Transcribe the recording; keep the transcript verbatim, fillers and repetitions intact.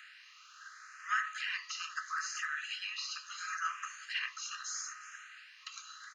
One tactic was to refuse to pay local taxes.